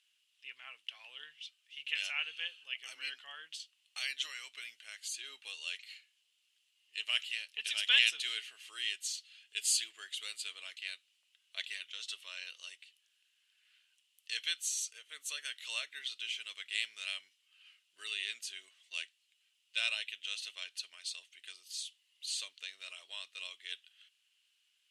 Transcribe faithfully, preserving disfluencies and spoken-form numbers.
the amount of dollars he gets yeah. out of it, like in I rare mean, cards. I enjoy opening packs too, but like, if I can't, it's if expensive. I can't do it for free, it's it's super expensive, and I can't, I can't justify it. Like, if it's if it's like a collector's edition of a game that I'm really into, like that, I can justify to myself because it's something that I want that I'll get